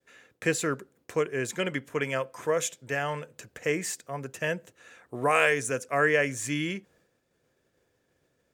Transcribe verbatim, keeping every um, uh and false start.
Pisser put is going to be putting out Crushed Down to Paste on the tenth. Rise, that's R E I Z.